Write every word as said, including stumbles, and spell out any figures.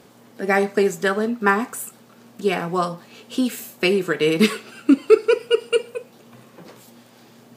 the guy who plays Dylan, Max, yeah, well, he favorited